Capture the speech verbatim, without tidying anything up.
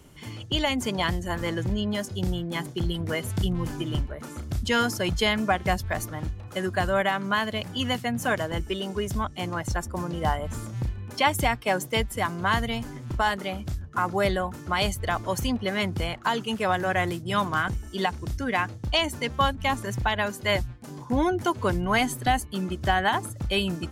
y la enseñanza de los niños y niñas bilingües y multilingües. Yo soy Jen Vargas Pressman, educadora, madre y defensora del bilingüismo en nuestras comunidades. Ya sea que usted sea madre, padre, abuelo, maestra o simplemente alguien que valora el idioma y la cultura, este podcast es para usted. Junto con nuestras invitadas e invitados,